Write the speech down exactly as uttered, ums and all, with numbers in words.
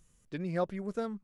Didn't he help you with them?